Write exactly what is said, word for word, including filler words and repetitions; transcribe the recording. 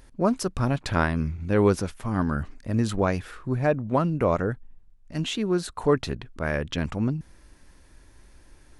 Once upon a time there was a farmer and his wife who had one daughter, and she was courted by a gentleman.